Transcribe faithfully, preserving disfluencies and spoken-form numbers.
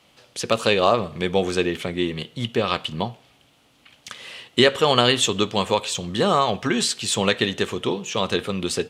c'est pas très grave, mais bon, vous allez les flinguer mais hyper rapidement. Et après, on arrive sur deux points forts qui sont bien, hein, en plus, qui sont la qualité photo, sur un téléphone de cette